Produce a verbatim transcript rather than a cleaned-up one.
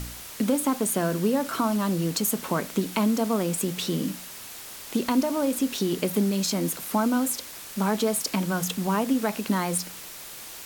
This episode, we are calling on you to support the N double A C P. The N double A C P is the nation's foremost, largest, and most widely recognized